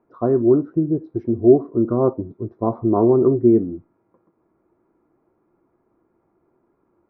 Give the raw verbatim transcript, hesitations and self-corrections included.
drei Wohnflügel zwischen Hof und Garten und war von Mauern umgeben.